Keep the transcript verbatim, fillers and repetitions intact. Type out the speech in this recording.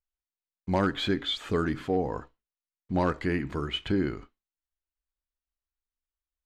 Mark six thirty-four, Mark eight verse two.